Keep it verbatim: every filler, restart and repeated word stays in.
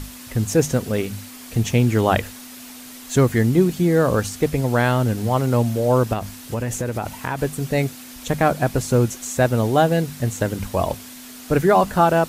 consistently can change your life. So if you're new here or skipping around and want to know more about what I said about habits and things, check out episodes seven eleven and seven twelve. But if you're all caught up,